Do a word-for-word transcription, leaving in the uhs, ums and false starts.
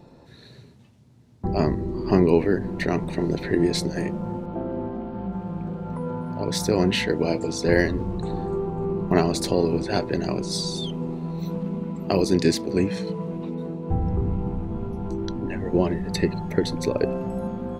um, hungover, drunk from the previous night. I was still unsure why I was there, and when I was told what was happening, I was I was in disbelief. I never wanted to take a person's life.